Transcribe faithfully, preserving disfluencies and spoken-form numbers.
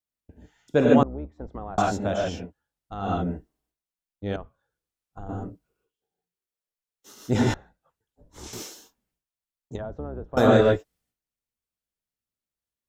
It's been one week since my last confession. Um, you know, um, yeah, yeah. Sometimes it's funny, like, like